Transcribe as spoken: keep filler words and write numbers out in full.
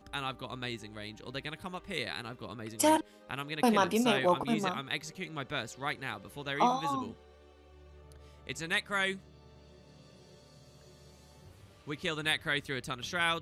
and I've got amazing range, or they're going to come up here and I've got amazing range, and I'm going to kill it. So I'm, using, I'm executing my burst right now before they're even oh. visible. It's a Necro. We kill the Necro through a ton of shrouds.